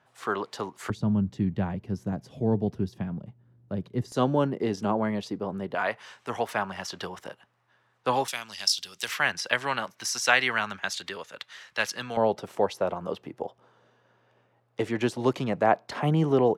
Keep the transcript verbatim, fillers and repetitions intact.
for to for someone to die, because that's horrible to his family. Like, if someone is not wearing a seatbelt and they die, their whole family has to deal with it. The whole family has to deal with it. Their friends, everyone else, the society around them has to deal with it. That's immoral to force that on those people. If you're just looking at that tiny little